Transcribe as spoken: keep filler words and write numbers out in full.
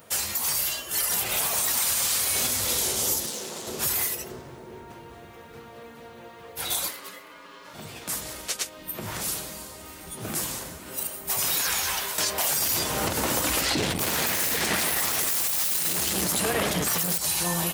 Team's turret has been destroyed.